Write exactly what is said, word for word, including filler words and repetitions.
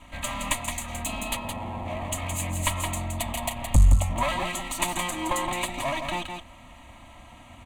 Running to the morning, I could